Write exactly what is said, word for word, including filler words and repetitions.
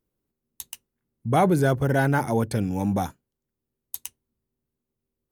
Babu zafin rana a watan Nuwamba.